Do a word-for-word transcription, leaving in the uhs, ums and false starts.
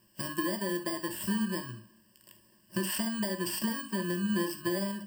and the other by the free women, who sent by the slave women was burned